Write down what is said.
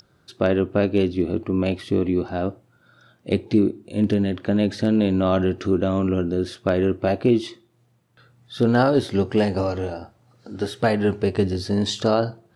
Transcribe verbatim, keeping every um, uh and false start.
Spider package, you have to make sure you have active internet connection in order to download the Spider package. So now it's look like our uh, the Spider package is installed.